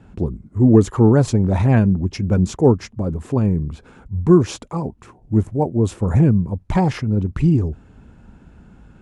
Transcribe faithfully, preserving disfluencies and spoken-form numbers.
who was caressing the hand which had been scorched by the flames, burst out with what was for him a passionate appeal.